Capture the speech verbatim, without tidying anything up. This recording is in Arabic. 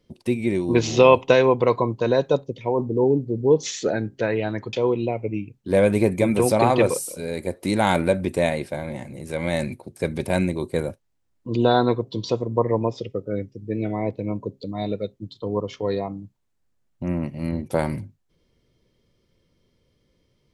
وبتجري و... بالظبط، ايوه، برقم ثلاثة بتتحول بلول. بص انت يعني كنت اول اللعبة دي. اللعبة دي كانت جامدة كنت الصراحة، ممكن بس تبقى. آه، كانت تقيلة على اللاب بتاعي، فاهم يعني؟ زمان كنت كانت بتهنج وكده. لا انا كنت مسافر بره مصر، فكانت الدنيا معايا تمام، كنت معايا لابات متطورة شوية عنه. امم فاهم.